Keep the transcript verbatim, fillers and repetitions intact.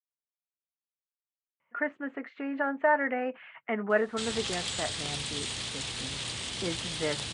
Christmas exchange on Saturday, and what is one of the gifts that Ramsey gives me is this